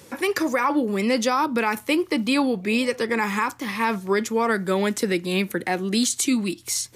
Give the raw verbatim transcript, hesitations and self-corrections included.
I think Corral will win the job, but I think the deal will be that they're going to have to have Bridgewater go into the game for at least two weeks.